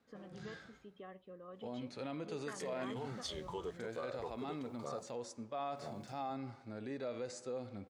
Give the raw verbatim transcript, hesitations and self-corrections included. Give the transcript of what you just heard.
sono diversi siti archeologici. Und in der Mitte sitzt so ein vielleicht älterer Mann mit einem zerzausten Bart und Haaren, eine Lederweste, einen